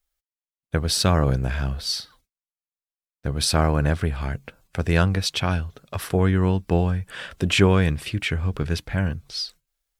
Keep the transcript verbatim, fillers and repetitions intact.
There was sorrow in the house. There was sorrow in every heart for the youngest child, a four-year-old boy, the joy and future hope of his parents.